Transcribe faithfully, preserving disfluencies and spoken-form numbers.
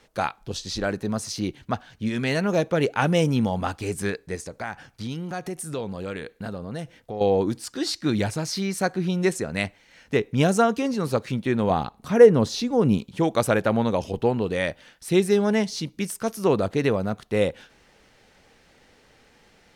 家として知られてますし、まあ、有名なのがやっぱり雨にも負けずですとか、銀河鉄道の夜などのね、こう美しく優しい作品ですよね。で、宮沢賢治の作品というのは彼の死後に評価されたものがほとんどで、生前はね執筆活動だけではなくて